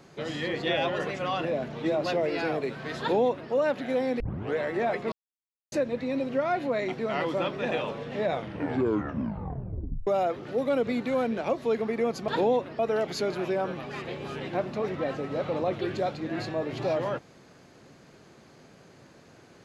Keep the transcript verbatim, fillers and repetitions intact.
thirty-eight. Yeah, I wasn't even on it. Yeah, yeah sorry, it's Andy. We'll, we'll have to get Andy there. Yeah, because sitting at the end of the driveway doing I was fun. up the yeah. hill. Yeah. Uh, we're going to be doing, hopefully going to be doing some other episodes with him. I haven't told you guys that yet, but I'd like to reach out to you and do some other stuff. Sure.